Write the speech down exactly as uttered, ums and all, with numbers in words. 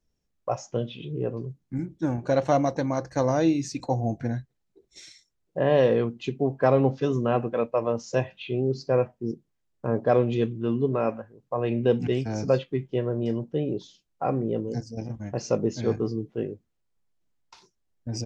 bastante dinheiro, né? Então, o cara faz matemática lá e se corrompe, né? É, eu, tipo, o cara não fez nada, o cara tava certinho, os caras fiz- arrancaram dinheiro dele do nada. Eu falei, ainda bem que Exato, cidade pequena minha não tem isso. A minha, né? exatamente. Vai saber se É, outras não tem.